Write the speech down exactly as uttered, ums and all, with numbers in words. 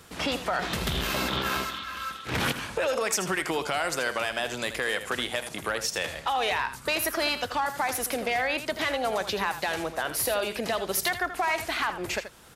Keeper. They look like some pretty cool cars there, but I imagine they carry a pretty hefty price tag. Oh, yeah. Basically, the car prices can vary depending on what you have done with them. So you can double the sticker price to have them tricked.